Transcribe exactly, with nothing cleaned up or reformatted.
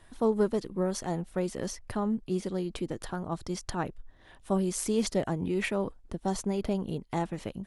Full vivid words and phrases come easily to the tongue of this type, for he sees the unusual, the fascinating in everything.